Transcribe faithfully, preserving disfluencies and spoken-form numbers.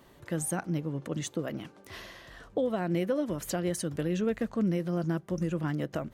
за негово поништување. Оваа недела во Австралија се одбележува како недела на помирувањето.